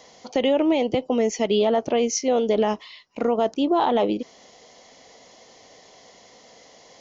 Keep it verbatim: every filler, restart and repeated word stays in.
Posteriormente comenzaría la tradición de la rogativa a la Virgen.